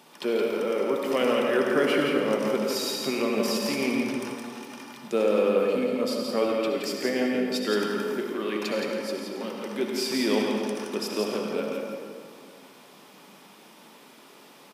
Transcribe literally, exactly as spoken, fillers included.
to, uh, worked fine on air pressure, so when I put, put it on the steam, the heat must have caused it to expand and it started to fit really tight, so it went a good seal, but still had that